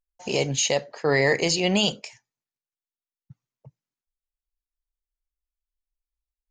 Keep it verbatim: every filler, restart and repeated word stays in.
Championship career is unique.